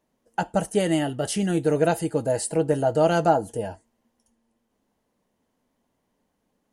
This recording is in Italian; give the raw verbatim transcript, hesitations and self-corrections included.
Appartiene al bacino idrografico destro della Dora Baltea.